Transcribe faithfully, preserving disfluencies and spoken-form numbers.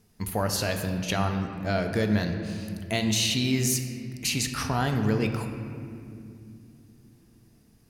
Forrest Stiphen, John uh, Goodman, and she's she's crying really